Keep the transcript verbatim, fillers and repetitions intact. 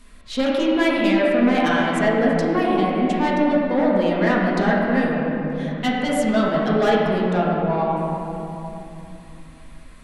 Shaking my hair from my eyes, I lifted my head and tried to look boldly around the dark room. At this moment, a light gleamed on the wall.